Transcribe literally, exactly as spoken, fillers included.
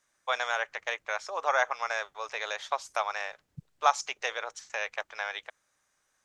ওই নামে আরেকটা ক্যারেক্টার আছে, ও ধরো এখন মানে বলতে গেলে সস্তা, মানে প্লাস্টিক টাইপের হচ্ছে ক্যাপ্টেন আমেরিকা।